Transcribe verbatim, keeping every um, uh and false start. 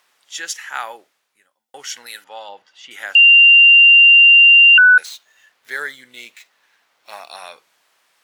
just how, you know, emotionally involved she has. This very unique uh, uh,